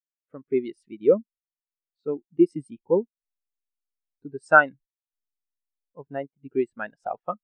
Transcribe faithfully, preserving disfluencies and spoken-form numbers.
from previous video. So this is equal to the sine of ninety degrees minus alpha.